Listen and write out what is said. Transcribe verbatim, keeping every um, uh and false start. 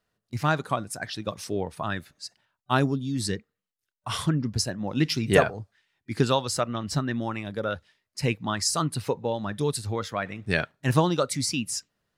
if I have a car that's actually got four or five, I will use it one hundred percent more, literally yeah. double. Because all of a sudden on Sunday morning, I got to take my son to football, my daughter to horse riding. Yeah. And if I only got two seats,